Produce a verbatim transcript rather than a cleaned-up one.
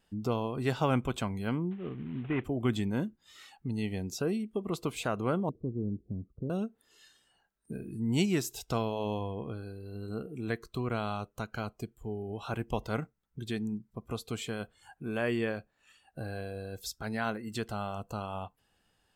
Do, jechałem pociągiem dwie i pół godziny mniej więcej i po prostu wsiadłem, otworzyłem książkę. Nie jest to lektura taka typu Harry Potter, gdzie po prostu się leje e, wspaniale, idzie ta, ta